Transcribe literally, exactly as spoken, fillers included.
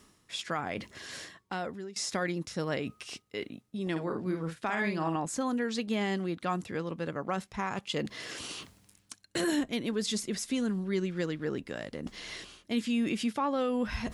stride. Uh, really starting to like, you know, we're, we were firing on all cylinders again. We had gone through a little bit of a rough patch, and and it was just, it was feeling really, really, really good. And and if you if you follow